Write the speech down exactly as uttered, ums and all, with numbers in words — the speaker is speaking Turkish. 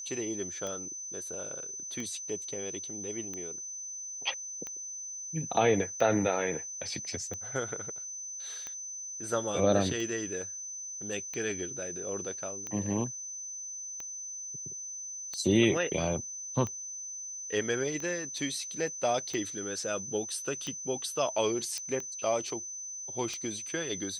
Ci değilim şu an. Mesela tüy siklet kemeri kimde bilmiyorum. Aynı. Ben de aynı açıkçası. Zamanında Öğren. şeydeydi. McGregor'daydı. Orada kaldım Hı yani. hı. İyi Ama yani. Hı. M M A'de tüy siklet daha keyifli. Mesela boksta, kickboksta ağır siklet daha çok hoş gözüküyor ya, gözüme.